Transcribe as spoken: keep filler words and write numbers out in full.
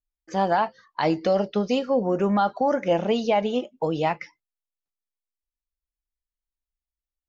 Bultzada aitortu digu burumakur gerrillari ohiak.